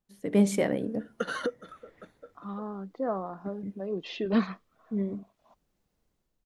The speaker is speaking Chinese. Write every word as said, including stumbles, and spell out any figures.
随便写了一个。啊，这样啊，还蛮有趣的。嗯。